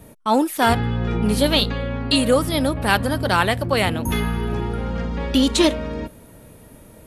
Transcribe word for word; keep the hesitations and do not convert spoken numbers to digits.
అవును సార్, నిజమే. ఈ రోజు నేను ప్రార్థనకు రాలేకపోయాను. టీచర్,